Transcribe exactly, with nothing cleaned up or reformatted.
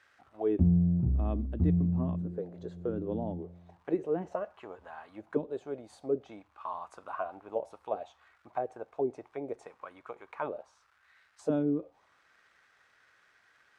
with um, a different part of the finger just further along. But it's less accurate there. You've got this really smudgy part of the hand with lots of flesh compared to the pointed fingertip where you've got your callus. So